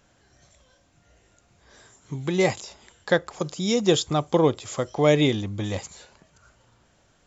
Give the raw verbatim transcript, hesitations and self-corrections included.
блядь как вот едешь напротив акварели блядь